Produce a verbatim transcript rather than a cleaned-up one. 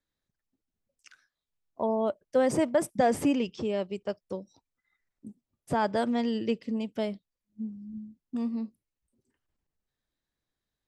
और तो ऐसे बस दस ही लिखी है अभी तक तो। ज्यादा मैं लिख नहीं पाई। हम्म हम्म।